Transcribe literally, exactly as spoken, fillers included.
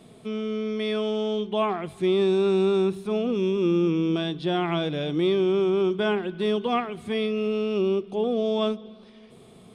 من ضعف ثم جعل من بعد ضعف قوة